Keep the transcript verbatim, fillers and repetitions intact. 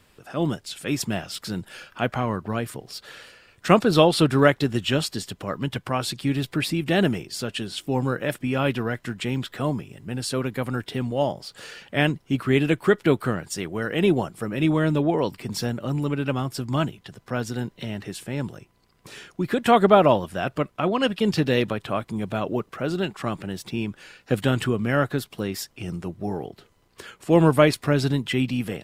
with helmets, face masks, and high-powered rifles. Trump has also directed the Justice Department to prosecute his perceived enemies, such as former F B I Director James Comey and Minnesota Governor Tim Walz. And he created a cryptocurrency where anyone from anywhere in the world can send unlimited amounts of money to the president and his family. We could talk about all of that, but I want to begin today by talking about what President Trump and his team have done to America's place in the world. Former Vice President J D. Vance